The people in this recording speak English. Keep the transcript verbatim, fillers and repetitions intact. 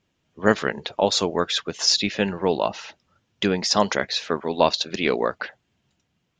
Reverend also works with Stephen Roloff, doing soundtracks for Roloff's video work.